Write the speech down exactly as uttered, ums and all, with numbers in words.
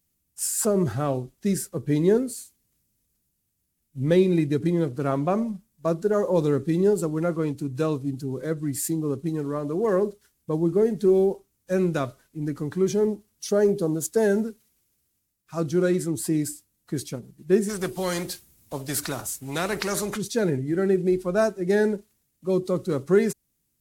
somehow these opinions, mainly the opinion of the Rambam, but there are other opinions, and we're not going to delve into every single opinion around the world, but we're going to end up in the conclusion trying to understand how Judaism sees Christianity. This is the point of this class, not a class on Christianity. You don't need me for that. Again, go talk to a priest.